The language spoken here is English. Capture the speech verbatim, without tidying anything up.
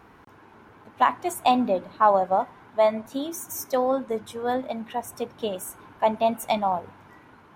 The practice ended, however, when thieves stole the jewel-encrusted case, contents and all.